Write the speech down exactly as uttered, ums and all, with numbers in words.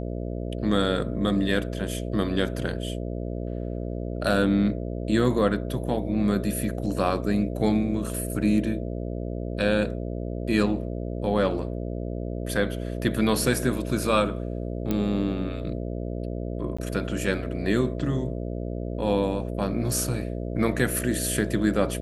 uma, uma mulher trans, uma mulher trans. Um, eu agora estou com alguma dificuldade em como me referir a ele ou ela, percebes? Tipo, não sei se devo utilizar um, portanto, o género neutro ou, pá, não sei, não quero ferir suscetibilidades